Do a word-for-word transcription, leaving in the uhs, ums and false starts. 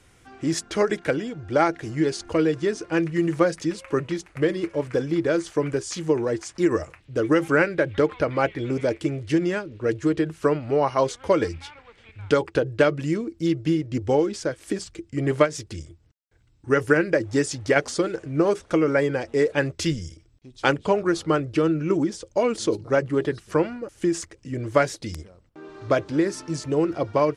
Historically, black U S colleges and universities produced many of the leaders from the civil rights era. The Reverend Doctor Martin Luther King Junior graduated from Morehouse College, Doctor W E B Du Bois, Fisk University, Reverend Jesse Jackson, North Carolina A and T, and Congressman John Lewis also graduated from Fisk University. But less is known about